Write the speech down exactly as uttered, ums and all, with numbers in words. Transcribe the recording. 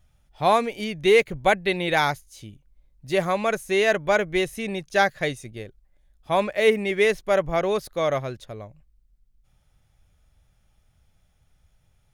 हम ई देखि बड्ड निराश छी जे हमर शेयर बड़ बेसी नीचाँ खसि गेल। हम एहि निवेश पर भरोस कऽ रहल छलहुँ।